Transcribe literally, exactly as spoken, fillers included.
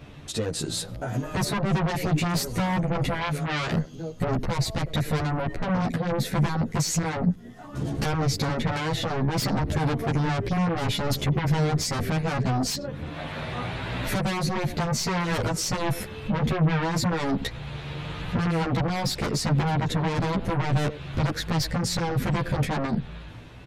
Stances. This will be the refugees' third winter of horror, and the prospect of finding more permanent homes for them is slim. Amnesty International recently pleaded with European nations to provide safer havens. For those left in Syria itself, winter worries mount. Many in Damascus have been able to ride out the weather but express concern for their countrymen.